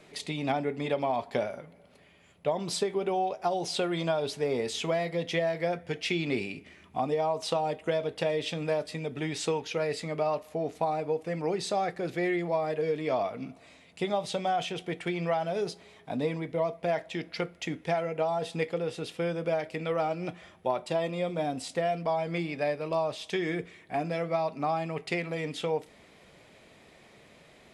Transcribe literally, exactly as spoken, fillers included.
sixteen hundred metre marker. Dom Seguidor, El Sereno's there. Swagger, Jagger, Puccini. On the outside, Gravitation, that's in the Blue Silks, racing about four five off them. Roy Psycho's very wide early on. King of Samashes between runners, and then we brought back to Trip to Paradise. Nicholas is further back in the run. Bartanium and Stand By Me, they're the last two, and they're about nine or ten lengths off.